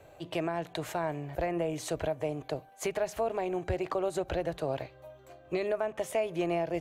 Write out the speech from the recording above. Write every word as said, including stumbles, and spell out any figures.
e che mal Tufan prende il sopravvento, si trasforma in un pericoloso predatore. Nel novantasei viene arrestato